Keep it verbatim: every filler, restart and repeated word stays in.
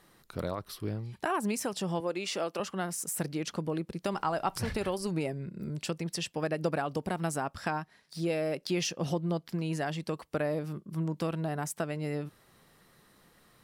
relaxujem. Dáva zmysel, čo hovoríš, trošku nás srdiečko boli pri tom, ale absolútne rozumiem, čo tým chceš povedať. Dobre, ale dopravná zápcha je tiež hodnotný zážitok pre vnútorné nastavenie.